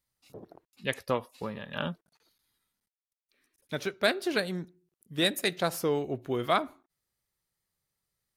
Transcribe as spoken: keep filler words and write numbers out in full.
jak to wpłynie, nie? Znaczy, powiem ci, że im więcej czasu upływa,